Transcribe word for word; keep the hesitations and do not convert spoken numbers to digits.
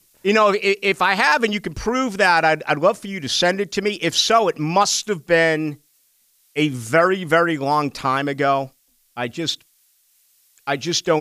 You know, if, if I have and you can prove that, I'd, I'd love for you to send it to me. If so, it must have been a very, very long time ago. I just, I just don't